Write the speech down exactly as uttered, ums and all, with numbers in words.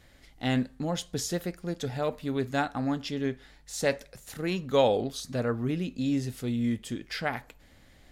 And more specifically, to help you with that, I want you to set three goals that are really easy for you to track.